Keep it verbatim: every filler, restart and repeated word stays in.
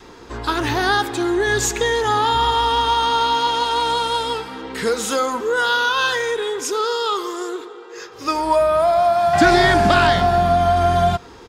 I'd have to risk it all, 'cause the writing's on the wall. To the Empire!